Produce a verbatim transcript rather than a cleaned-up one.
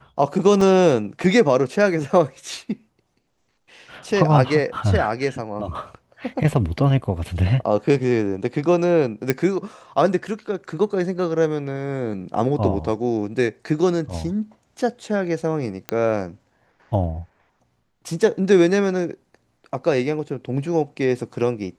아, 그거는, 그게 바로 최악의 상황이지. 하가, 최악의, 최악의 어, 상황. 해서 못 떠낼 것 같은데? 아, 그, 그, 근데 그거는, 근데 그거, 아, 근데 그렇게, 그것까지 생각을 하면은 아무것도 어, 못하고, 근데 그거는 어, 진짜 최악의 상황이니까, 어, 진짜, 근데 왜냐면은, 아까 얘기한 것처럼 동중업계에서 그런 게